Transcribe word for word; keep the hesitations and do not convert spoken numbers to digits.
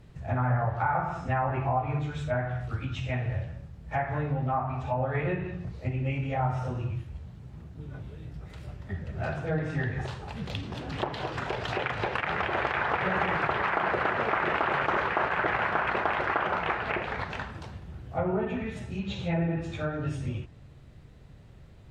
and I have now the audience respect for each candidate. Heckling will not be tolerated, and you may be asked to leave. That's very serious. I will introduce each candidate's turn to speak.